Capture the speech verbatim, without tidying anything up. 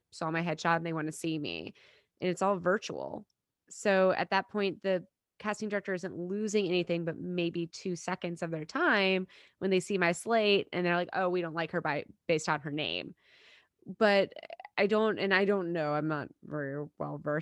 saw my headshot and they want to see me, and it's all virtual. So at that point, the casting director isn't losing anything but maybe two seconds of their time when they see my slate and they're like, oh, we don't like her by based on her name. But I don't, and I don't know, I'm not very well versed